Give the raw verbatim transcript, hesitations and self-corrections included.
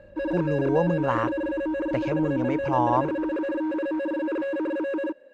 กูรู้ว่ามึงรักแต่แค่มึงยังไม่พร้อม